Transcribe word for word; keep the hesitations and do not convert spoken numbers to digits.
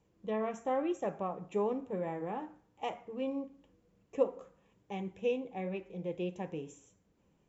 there are stories about Joan Pereira Edwin Koek and Paine Eric in the database